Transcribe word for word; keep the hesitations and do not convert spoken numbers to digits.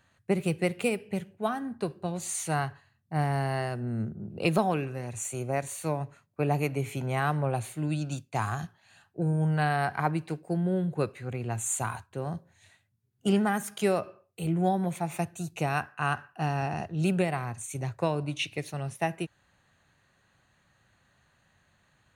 Perché? Perché per quanto possa ehm, evolversi verso quella che definiamo la fluidità, un abito comunque più rilassato, il maschio e l'uomo fa fatica a eh, liberarsi da codici che sono stati